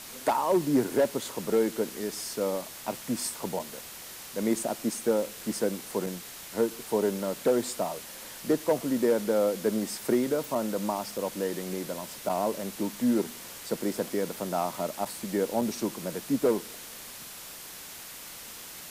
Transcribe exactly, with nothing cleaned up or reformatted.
taal die rappers gebruiken is uh, artiestgebonden. De meeste artiesten kiezen voor hun, voor hun uh, thuistaal. Dit concludeerde Denise Vrede van de masteropleiding Nederlandse Taal en Cultuur. Ze presenteerde vandaag haar afstudeeronderzoek met de titel